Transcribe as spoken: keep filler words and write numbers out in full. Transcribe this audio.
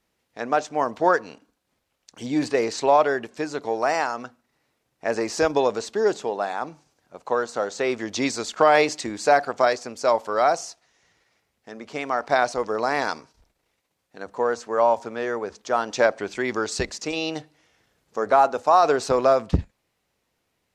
And much more important, he used a slaughtered physical lamb as a symbol of a spiritual lamb. Of course, our Savior Jesus Christ, who sacrificed himself for us and became our Passover lamb. And of course, we're all familiar with John chapter three, verse sixteen. For God the Father so loved